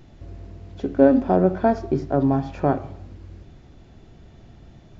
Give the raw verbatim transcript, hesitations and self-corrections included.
Chicken Paprikas is a must try